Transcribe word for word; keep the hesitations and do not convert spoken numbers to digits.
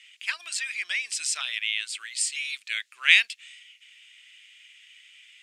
Kalamazoo Humane Society has received a grant